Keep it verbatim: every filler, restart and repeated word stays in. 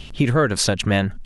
He'd heard of such men.